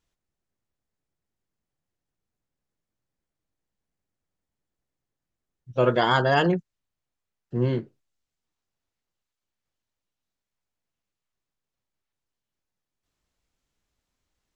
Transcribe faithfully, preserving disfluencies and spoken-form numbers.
درجة أعلى يعني. مم.